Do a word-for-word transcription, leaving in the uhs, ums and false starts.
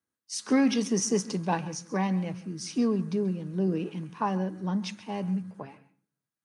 Scrooge is assisted by his grandnephews Huey, Dewey, and Louie, and pilot Lunchpad McQuack.